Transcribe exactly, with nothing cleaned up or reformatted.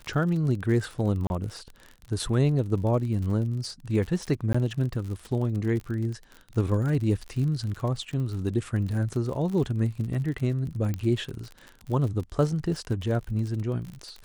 Charmingly graceful and modest, the swaying of the body and limbs, the artistic management of the flowing draperies, the variety of themes and costumes of the different dances all go to make an entertainment by geishas one of the pleasantest of Japanese enjoyments.